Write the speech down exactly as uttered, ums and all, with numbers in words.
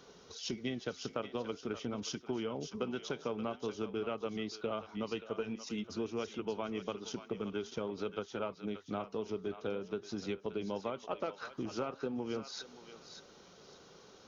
rozstrzygnięcia przetargowe, które się nam szykują. Będę czekał na to, żeby Rada Miejska nowej kadencji złożyła ślubowanie. Bardzo szybko będę chciał zebrać radnych na to, żeby te decyzje podejmować. A tak, już żartem mówiąc,